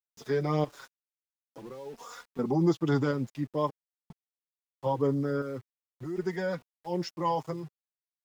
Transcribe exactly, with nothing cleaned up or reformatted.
Trainer, aber auch der Bundespräsident Guy Parmelin haben äh, würdige Ansprachen